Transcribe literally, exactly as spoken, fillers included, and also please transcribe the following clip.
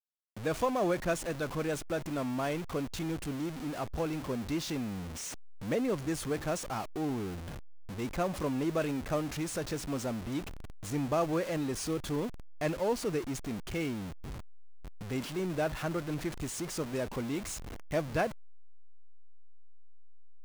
The former workers at the Corias Platinum mine continue to live in appalling conditions. Many of these workers are old. They come from neighboring countries such as Mozambique, Zimbabwe and Lesotho, and also the Eastern Cape. They claim that one hundred fifty-six of their colleagues have died